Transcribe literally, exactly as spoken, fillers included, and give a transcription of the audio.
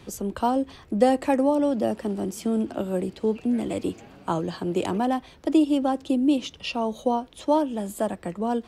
سم کال د کډوالو د کنونسیون غړیتوب نه لري او له همدې امله په دې هیواد کې میشت شاوخوا څوارلس زره کډوال